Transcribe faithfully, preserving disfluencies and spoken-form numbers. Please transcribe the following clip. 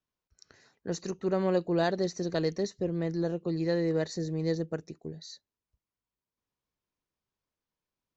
L'estructura molecular d'estes galetes permet la recollida de diverses mides de partícules.